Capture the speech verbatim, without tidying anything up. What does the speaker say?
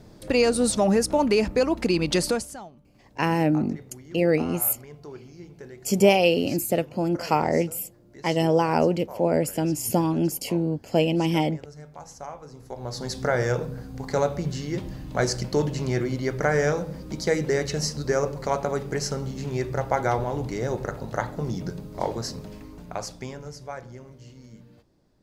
Presos vão responder pelo crime de extorsão. Um, Ares, today, instead of pulling cards, I allowed for some songs to play in my head. Repassava as informações para ela porque ela pedia, mas que todo o dinheiro iria para ela e que a ideia tinha sido dela porque ela estava precisando de dinheiro para pagar um aluguel, para comprar comida, algo assim. As penas variam de